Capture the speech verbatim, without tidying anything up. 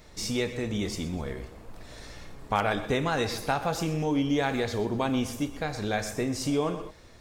siete diecinueve. Para el tema de estafas inmobiliarias o urbanísticas, la extensión